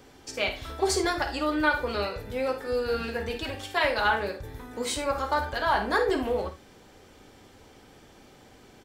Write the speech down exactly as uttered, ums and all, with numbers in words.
して、もしなんかいろんなこの留学ができる機会がある募集がかかったら何でも